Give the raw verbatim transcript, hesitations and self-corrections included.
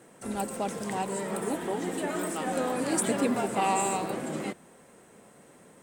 Sunt foarte mare lucru. Este timpul ca